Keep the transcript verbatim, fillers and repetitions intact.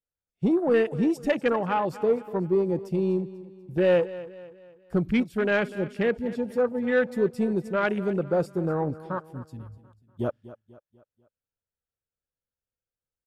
He went, he's taken Ohio State from being a team that competes for national championships every year to a team that's not even the best in their own conference anymore. Yep, yep, yep, yep.